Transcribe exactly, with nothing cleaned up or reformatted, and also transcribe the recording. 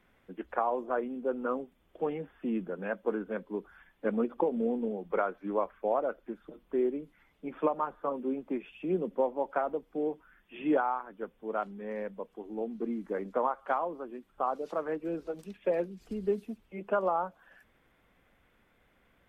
de causa ainda não conhecida, né? Por exemplo, é muito comum no Brasil afora as pessoas terem inflamação do intestino provocada por giardia, por ameba, por lombriga. Então, a causa, a gente sabe, através de um exame de fezes que identifica lá